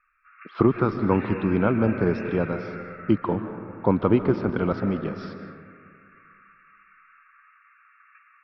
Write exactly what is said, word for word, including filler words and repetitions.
Frutas longitudinalmente estriadas, pico, con tabiques entre las semillas.